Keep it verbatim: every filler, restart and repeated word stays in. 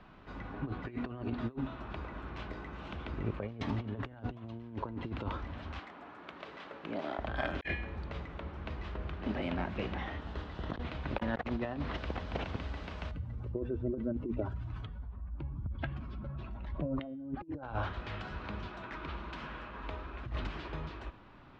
magprito ng itlog. Sige, painit din. Lagyan natin yung konti ito. Yan. Antayin natin. Antayin natin dyan. Tapos susunod ng tika. Unahin ng tika.